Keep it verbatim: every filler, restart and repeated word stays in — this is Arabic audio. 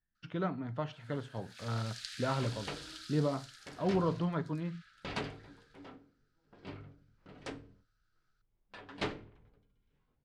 مشكله ما ينفعش تحكيها لاصحابك، آه لاهلك قصدي. ليه بقى؟ اول ردهم هيكون ايه؟